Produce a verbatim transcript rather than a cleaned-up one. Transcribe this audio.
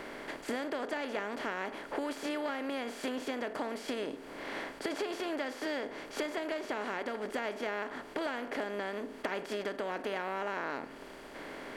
只能躲在阳台呼吸外面新鲜的空气。最庆幸的是，先生跟小孩都不在家，不然可能代志就大条啊啦。